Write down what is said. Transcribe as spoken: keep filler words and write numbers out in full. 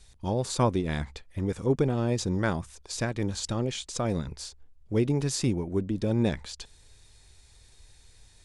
All saw the act, and with open eyes and mouth sat in astonished silence, waiting to see what would be done next.